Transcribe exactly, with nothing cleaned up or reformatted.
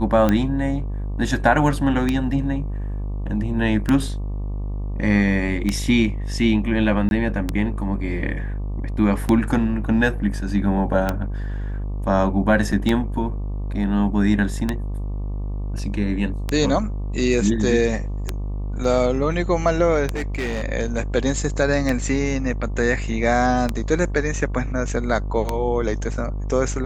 ocupado Disney. De hecho, Star Wars me lo vi en Disney, en Disney Plus. Eh, y sí, sí, incluye en la pandemia también, como que estuve a full con, con Netflix, así como para ocupar ese tiempo que no podía ir al cine. Así que bien. Sí, ¿no? Y este, lo, lo único malo es de que eh, la experiencia de estar en el cine, pantalla gigante y toda la experiencia, pues no hacer la cola y todo eso, todo eso